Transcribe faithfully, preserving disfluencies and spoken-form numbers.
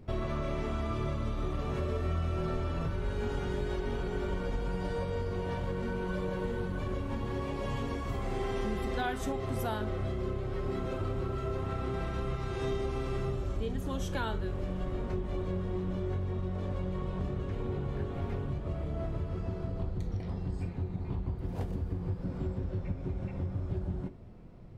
Müzikler çok güzel. Deniz hoş geldin.